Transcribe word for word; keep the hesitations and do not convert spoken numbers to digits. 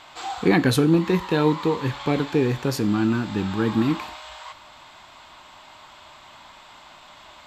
Oigan, casualmente este auto es parte de esta semana de Breakneck.